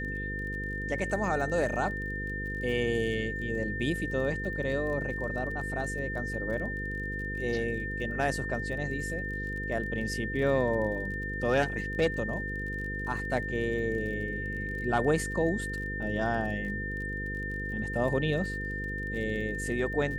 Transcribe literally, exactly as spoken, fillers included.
Ya que estamos hablando de rap eh, y del beef y todo esto, creo recordar una frase de Canserbero eh, que en una de sus canciones dice que al principio todo era respeto, ¿no? Hasta que la West Coast, allá en, en Estados Unidos, eh, se dio cuenta